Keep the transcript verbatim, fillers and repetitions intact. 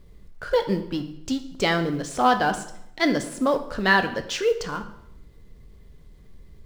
couldn't be deep down in the sawdust and the smoke come out of the treetop.